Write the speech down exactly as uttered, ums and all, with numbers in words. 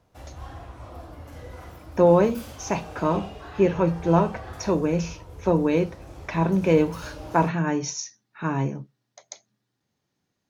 Ddoe, seco, hirhoedlog, tywyll, fywyd, carnguwch, barhaus, haul.